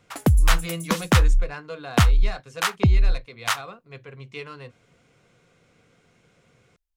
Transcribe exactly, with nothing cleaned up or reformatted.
Más bien yo me quedé esperándola a ella, a pesar de que ella era la que viajaba, me permitieron en